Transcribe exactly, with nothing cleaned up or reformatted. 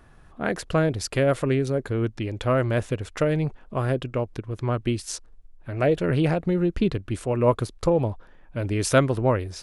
I explained as carefully as I could the entire method of training I had adopted with my beasts, and later he had me repeat it before Lorcus Ptomo and the assembled warriors.